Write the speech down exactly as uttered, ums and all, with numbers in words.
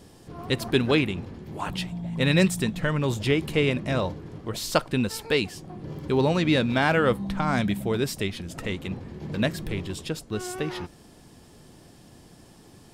It's been waiting, watching. In an instant, terminals J, K, and L were sucked into space. It will only be a matter of time before this station is taken. The next pages just list stations.